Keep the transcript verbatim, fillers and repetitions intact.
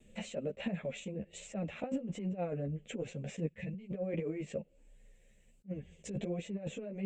他想的太好心了，像他这么奸诈的人，做什么事肯定都会留一手。嗯，这朵现在虽然没